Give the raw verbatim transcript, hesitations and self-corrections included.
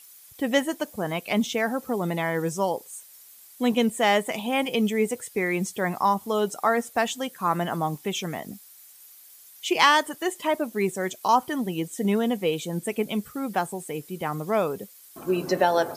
to visit the clinic and share her preliminary results. Lincoln says hand injuries experienced during offloads are especially common among fishermen. She adds that this type of research often leads to new innovations that can improve vessel safety down the road. We developed